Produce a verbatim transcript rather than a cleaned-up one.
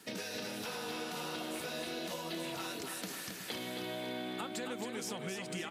Am Telefon ist noch Milch, die